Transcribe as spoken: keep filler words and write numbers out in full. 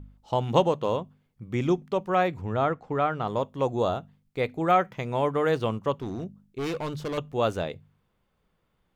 সম্ভৱতঃ বিলুপ্তপ্ৰায় ঘোঁৰাৰ খুৰাৰ নালত লগোৱা কেঁকোৰাৰ ঠেঙৰ দৰে যন্ত্ৰটোও এই অঞ্চলত পোৱা যায়।